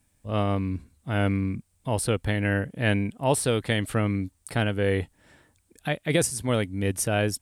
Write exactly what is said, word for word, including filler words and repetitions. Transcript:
Um, I'm also a painter, and also came from kind of a, I, I guess it's more like mid-sized